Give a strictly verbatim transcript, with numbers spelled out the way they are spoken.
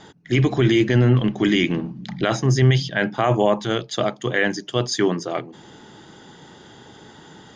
Liebe Kolleginnen und Kollegen, lassen Sie mich ein paar Worte zur aktuellen Situation sagen.